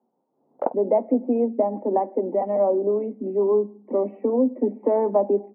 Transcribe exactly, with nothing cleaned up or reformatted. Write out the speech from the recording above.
The deputies then selected General Louis Jules Trochu to serve as its